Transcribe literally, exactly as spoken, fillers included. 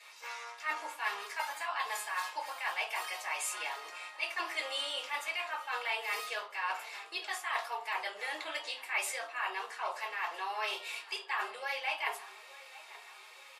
ท่านผู้ฟังข้าพเจ้าอนัสสาผู้ประกาศรายการกระจายเสียงในค่ำคืนนี้ท่านจะได้รับฟังรายงานเกี่ยวกับยุทธศาสตร์ของการดำเนินธุรกิจขายเสื้อผ้านำเข้าขนาดน้อยติดตามด้วยรายการ